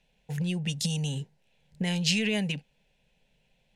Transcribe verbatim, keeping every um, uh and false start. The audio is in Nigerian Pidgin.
of new beginning. Nigerian dey